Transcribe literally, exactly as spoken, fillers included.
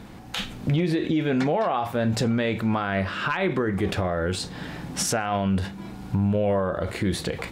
use it even more often to make my hybrid guitars sound more acoustic.